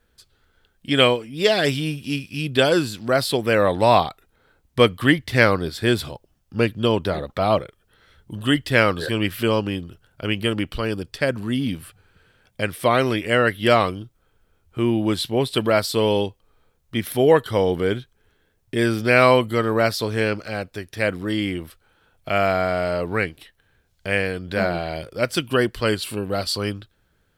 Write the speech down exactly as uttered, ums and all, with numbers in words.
You know, yeah, he, he, he does wrestle there a lot, but Greektown is his home. Make no doubt about it. Greektown is yeah. going to be filming, I mean, going to be playing the Ted Reeve, and finally Eric Young, who was supposed to wrestle before COVID, is now going to wrestle him at the Ted Reeve uh, rink. And uh, that's a great place for wrestling.